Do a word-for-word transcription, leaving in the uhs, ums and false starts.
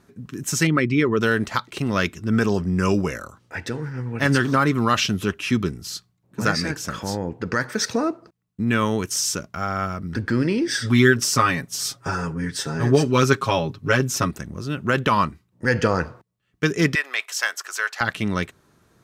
It's the same idea where they're attacking like the middle of nowhere. I don't remember what. And it's they're called. Not even Russians; they're Cubans. Because that makes that sense. Called? The Breakfast Club? No, it's um, The Goonies. Weird Science. Ah, uh, Weird Science. And what was it called? Red something, wasn't it? Red Dawn. Red Dawn. But it didn't make sense because they're attacking like